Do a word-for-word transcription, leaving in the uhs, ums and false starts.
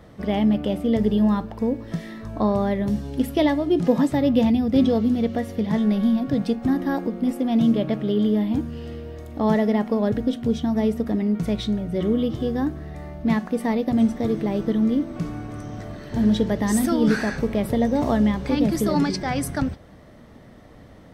ग्रह मैं कैसी लग रही हूँ आपको। और इसके अलावा भी बहुत सारे गहने होते हैं जो अभी मेरे पास फ़िलहाल नहीं है, तो जितना था उतने से मैंने गेटअप ले लिया है। और अगर आपको और भी कुछ पूछना होगा इस तो कमेंट सेक्शन में ज़रूर लिखिएगा, मैं आपके सारे कमेंट्स का रिप्लाई करूँगी और मुझे बताना so, कि ये लुक आपको कैसा लगा और मैं आपको कैसे लगी। Thank you so much guys.